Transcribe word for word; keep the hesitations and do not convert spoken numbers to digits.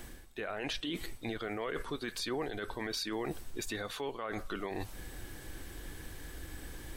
Der Einstieg in Ihre neue Position in der Kommission ist ihr hervorragend gelungen.